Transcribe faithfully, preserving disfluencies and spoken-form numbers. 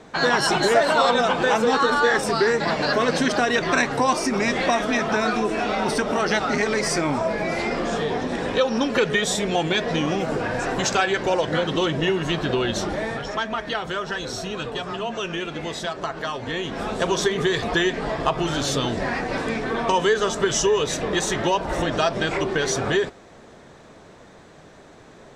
P S B, fala, a nota do P S B fala que o senhor estaria precocemente pavimentando o seu projeto de reeleição. Eu nunca disse em momento nenhum que estaria colocando dois mil e vinte e dois. Mas Maquiavel já ensina que a melhor maneira de você atacar alguém é você inverter a posição. Talvez as pessoas, esse golpe que foi dado dentro do P S B,